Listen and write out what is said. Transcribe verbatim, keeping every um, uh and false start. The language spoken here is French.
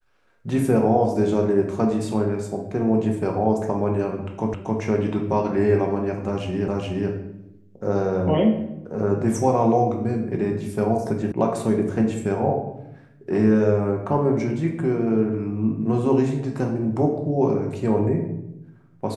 Différence, déjà, les traditions, elles sont tellement différentes. La manière, quand, quand tu as dit de parler, la manière d'agir, agir. Euh, Oui, euh, des fois, la langue même, elle est différente, c'est-à-dire l'accent, il est très différent. Et euh, quand même, je dis que nos origines déterminent beaucoup euh, qui on est.